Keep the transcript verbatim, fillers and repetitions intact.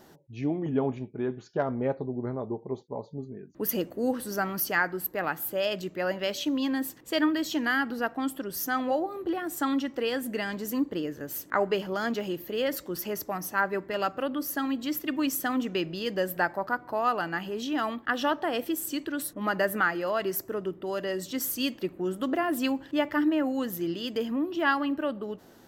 de um milhão de empregos, que é a meta do governador para os próximos meses. Os recursos anunciados pela sede e pela Invest Minas serão destinados à construção ou ampliação de três grandes empresas. A Uberlândia Refrescos, responsável pela produção e distribuição de bebidas da Coca-Cola na região, a J F Citrus, uma das maiores produtoras de cítricos do Brasil, e a Carmeuse, líder mundial em produtos